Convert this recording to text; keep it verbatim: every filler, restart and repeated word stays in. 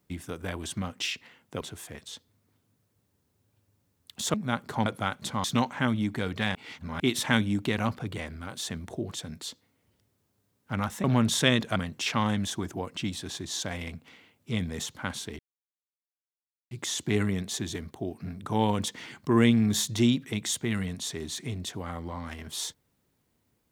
that there was much that to fit. So that at that time, it's not how you go down, it's how you get up again that's important. And I think someone said, I mean, chimes with what Jesus is saying in this passage. Experience is important. God brings deep experiences into our lives.